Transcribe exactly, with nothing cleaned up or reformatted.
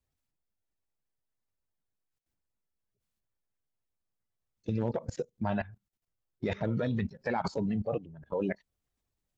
الموضوع بس، ما انا يا حبيب قلبي انت بتلعب قصاد مين برضه؟ ما انا هقول لك.